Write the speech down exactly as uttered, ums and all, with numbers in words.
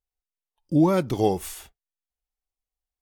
Ohr drauf.